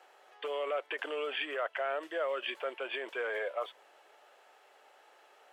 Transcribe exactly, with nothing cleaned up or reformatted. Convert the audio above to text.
La tecnologia cambia, oggi tanta gente